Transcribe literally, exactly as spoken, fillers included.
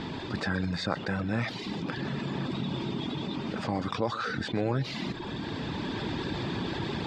We're tailing the sack down there at five o'clock this morning.